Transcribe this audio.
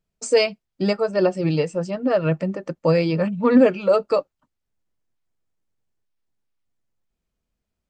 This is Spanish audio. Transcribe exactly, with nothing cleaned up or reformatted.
sé, lejos de la civilización, de repente te puede llegar a volver loco.